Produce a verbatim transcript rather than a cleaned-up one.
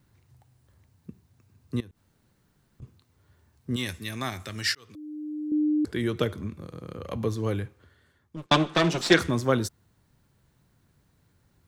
Нет. Нет, не она, там еще одна. Ты ее так э, обозвали. Там, там же всех назвали.